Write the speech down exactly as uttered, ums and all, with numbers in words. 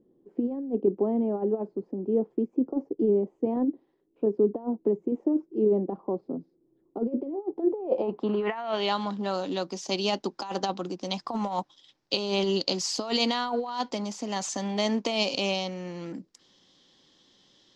confían de que pueden evaluar sus sentidos físicos y desean resultados precisos y ventajosos. Ok, tenés bastante equilibrado, digamos, lo, lo que sería tu carta, porque tenés como el, el sol en agua, tenés el ascendente en...